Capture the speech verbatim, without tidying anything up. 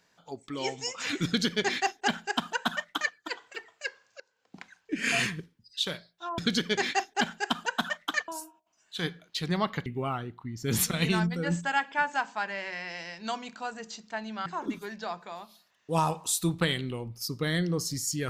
o plombo. Cioè... cioè... cioè... Cioè, ci andiamo a cacare i guai qui senza sì, no, è meglio stare a casa a fare nomi, cose, città, animali. Ricordi quel gioco? Wow, stupendo, stupendo, sì sì,